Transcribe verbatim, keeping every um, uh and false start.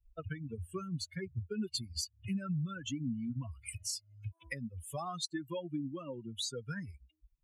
developing the firm's capabilities in emerging new markets. In the fast-evolving world of surveying,